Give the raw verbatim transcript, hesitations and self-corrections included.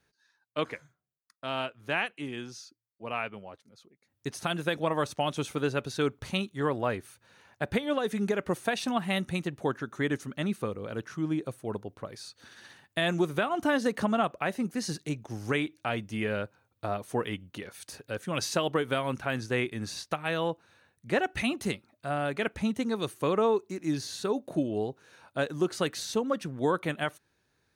Okay. Uh, that is what I've been watching this week. It's time to thank one of our sponsors for this episode, Paint Your Life. At Paint Your Life, you can get a professional hand-painted portrait created from any photo at a truly affordable price. And with Valentine's Day coming up, I think this is a great idea uh, for a gift. Uh, if you want to celebrate Valentine's Day in style, get a painting. Uh, get a painting of a photo. It is so cool. Uh, it looks like so much work and effort.